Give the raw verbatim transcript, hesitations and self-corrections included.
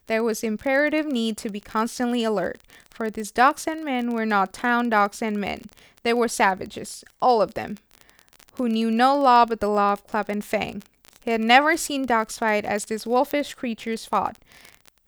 There was imperative need to be constantly alert, for these Docksend men were not town Docksend men. They were savages, all of them, who knew no law but the law of club and fang. He had never seen dogs fight as these wolfish creatures fought.